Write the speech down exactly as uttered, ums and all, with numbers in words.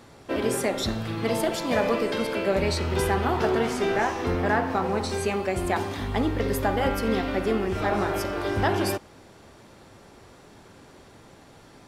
Ресепшн. На ресепшене работает русскоговорящий персонал, который всегда рад помочь всем гостям. Они предоставляют всю необходимую информацию. Также